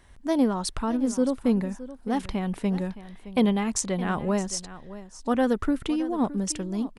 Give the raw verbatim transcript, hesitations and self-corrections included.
Then he lost part of his little finger, left-hand finger, in an accident out west. What other proof do you want, Mister Link?